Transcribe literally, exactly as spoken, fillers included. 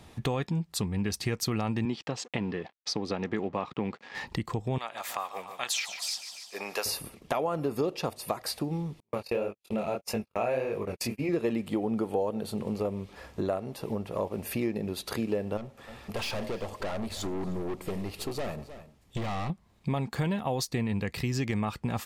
deuten, zumindest hierzulande, nicht das Ende, so seine Beobachtung, die Corona-Erfahrung als Chance. Denn das dauernde Wirtschaftswachstum, was ja so eine Art Zentral- oder Zivilreligion geworden ist in unserem Land und auch in vielen Industrieländern, das scheint ja doch gar nicht so notwendig zu sein. Ja, man könne aus den in der Krise gemachten Erfahrungen